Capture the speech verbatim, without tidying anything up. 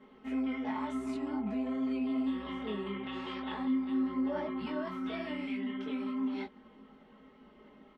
The last to believe in, I know what you're thinking.